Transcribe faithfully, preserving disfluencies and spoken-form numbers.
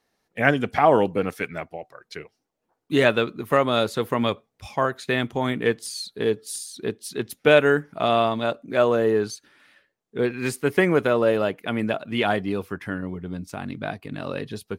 And I think the power will benefit in that ballpark too. Yeah, the, the from a so from a park standpoint, it's it's it's it's better. Um, L A is just the thing with L A. Like, I mean, the, the ideal for Turner would have been signing back in L A just because